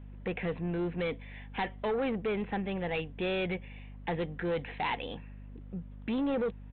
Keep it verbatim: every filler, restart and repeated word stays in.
because movement had always been something that I did as a good fatty. Being able